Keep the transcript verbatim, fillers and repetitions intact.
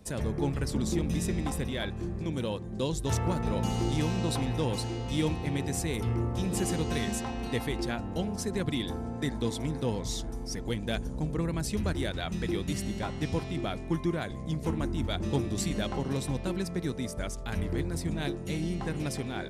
Con resolución viceministerial número doscientos veinticuatro guión dos mil dos guión M T C quince cero tres de fecha once de abril del dos mil dos. Se cuenta con programación variada, periodística, deportiva, cultural, informativa, conducida por los notables periodistas a nivel nacional e internacional.